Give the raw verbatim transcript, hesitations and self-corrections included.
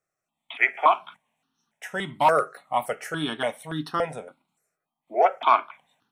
Tree punk? Tree bark off a tree. I got three tons of it. What punk?